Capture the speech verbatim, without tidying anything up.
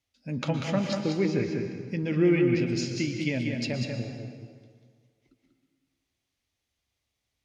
and confronts the wizard in the ruins of the Stygian temple.